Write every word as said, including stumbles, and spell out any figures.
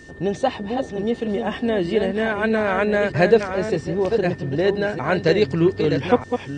ننسحبوا مية بالمية. احنا جينا هنا عندنا عندنا هدف اساسي هو خدمه بلادنا عن طريق الحكم.